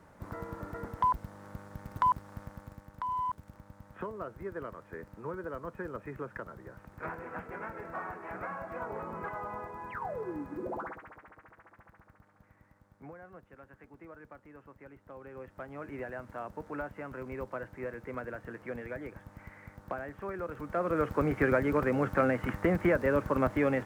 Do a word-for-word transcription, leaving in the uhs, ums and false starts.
Son las diez de la noche, nueve de la noche en las Islas Canarias. Radio Nacional de España, Radio uno. Buenas noches. Las ejecutivas del Partido Socialista Obrero Español y de Alianza Popular se han reunido para estudiar el tema de las elecciones gallegas. Para el P S O E, los resultados de los comicios gallegos demuestran la existencia de dos formaciones